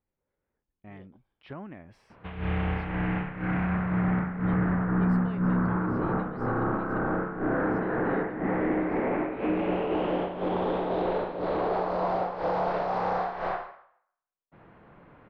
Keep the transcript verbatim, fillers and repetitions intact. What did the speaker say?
And yeah. Jonas explains it to us. He notices a piece of